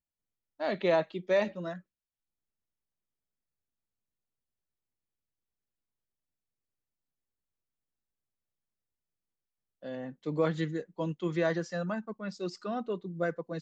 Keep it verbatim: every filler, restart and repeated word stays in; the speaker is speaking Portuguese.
É, que é aqui perto, né? É, tu gosta de, vi- quando tu viaja assim, é mais para conhecer os cantos ou tu vai para conhecer